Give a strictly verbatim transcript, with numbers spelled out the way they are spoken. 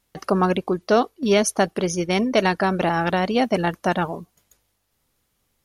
Com a agricultor i ha estat president de la Cambra Agrària de l'Alt Aragó.